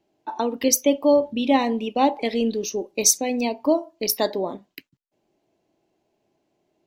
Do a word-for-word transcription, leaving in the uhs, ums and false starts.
Aurkezteko bira handi bat egin duzu Espainiako estatuan.